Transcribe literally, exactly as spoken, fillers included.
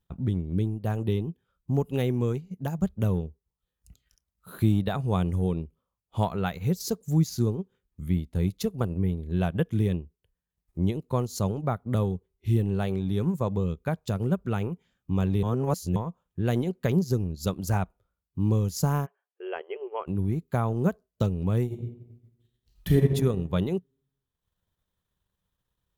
Bình minh đang đến, một ngày mới đã bắt đầu. Khi đã hoàn hồn, họ lại hết sức vui sướng vì thấy trước mặt mình là đất liền. Những con sóng bạc đầu hiền lành liếm vào bờ cát trắng lấp lánh, mà liền nó là những cánh rừng rậm rạp, mờ xa là những ngọn núi cao ngất tầng mây. Thuyền trưởng và những